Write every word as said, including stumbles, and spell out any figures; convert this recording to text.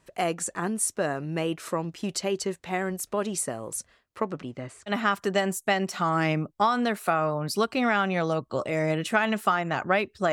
eggs and sperm made from putative parents' body cells. Probably this. And have to then spend time on their phones, looking around your local area to trying to find that right place